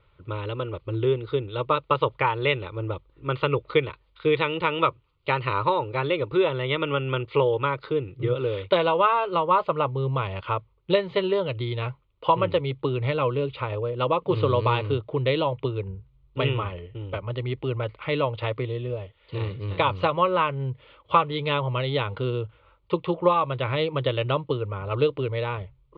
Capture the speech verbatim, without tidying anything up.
มาแล้วมันแบบมันลื่นขึ้นแล้วประสบการณ์เล่นอ่ะมันแบบมันสนุกขึ้นอ่ะคือทั้งทั้งแบบการหาห้องการเล่นกับเพื่อนอะไรเงี้ยมันมันมันโฟลว์มากขึ้นเยอะเลยแต่เราว่าเราว่าสำหรับมือใหม่อ่ะครับเล่นเส้นเรื่องอ่ะดีนะเพราะมันจะมีปืนให้เราเลือกใช้ไว้เราว่ากุศโลบายคือคุณได้ลองปืนใหม่ๆแบบมันจะมีปืนมาให้ลองใช้ไปเรื่อยๆกับแซลมอนรันความดีงามของมันอีกอย่างคือทุกๆรอบมันจะให้มันจะแรนดอมปืนมาเราเลือกปืนไม่ได้